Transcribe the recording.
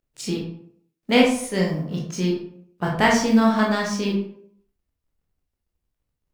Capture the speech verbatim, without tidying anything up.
いちレッスンいち私の話